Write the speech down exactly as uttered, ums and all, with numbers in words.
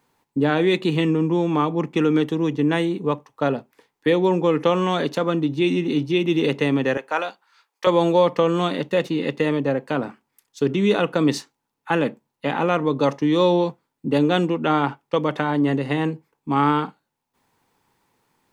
Njaweki hendu ndu ma ɓur kilometre uji nayi waktu kala. Pewol ngol tolno e caɓanɗe jeeɗiɗi e jeeɗiɗi e temedere kala. Toɓo ngo tolno e tati e temedere kala. So diwi alkamis alet e alarba gartu yowo nde ganduɗa toɓata ñande hen ma